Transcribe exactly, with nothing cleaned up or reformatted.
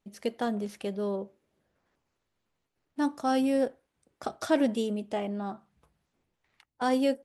見つけたんですけど、なんかああいうカ、カルディみたいな、ああいう